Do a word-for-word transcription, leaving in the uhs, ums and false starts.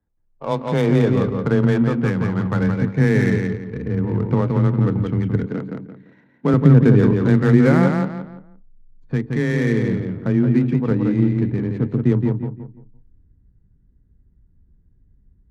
Ok, Diego, tremendo tema. Me parece que eh, esto va a ser una conversación interesante. Bueno, fíjate, Diego, en realidad sé que hay un dicho por allí que tiene cierto tiempo